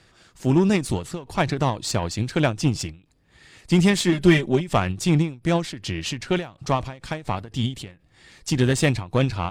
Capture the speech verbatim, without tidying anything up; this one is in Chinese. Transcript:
辅路内左侧快车道小型车辆禁行。今天是对违反禁令标示指示车辆抓拍开罚的第一天。记者在现场观察，